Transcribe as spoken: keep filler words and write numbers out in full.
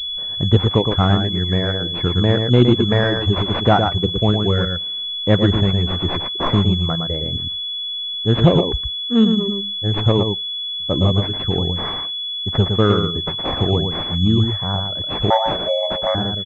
a difficult time in your marriage, or mar maybe the marriage has just gotten to the point where everything is just seeming mundane. There's hope. Mm-hmm. There's hope, but love is a choice. It's a verb, it's a choice. You have a choice.